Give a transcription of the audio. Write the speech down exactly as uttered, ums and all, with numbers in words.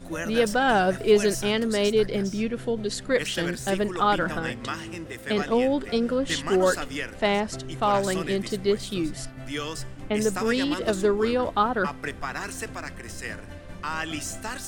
The above is an animated and beautiful description of an otter hunt, an old English sport fast falling into disuse, and the breed of the real otter